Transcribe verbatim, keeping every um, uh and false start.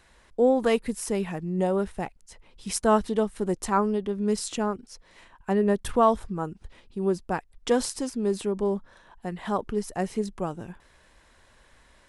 All they could say had no effect. He started off for the townlet of mischance, and in a twelfth month he was back just as miserable and helpless as his brother.